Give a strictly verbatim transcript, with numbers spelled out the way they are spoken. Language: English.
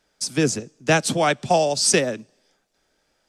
visit. That's why Paul said,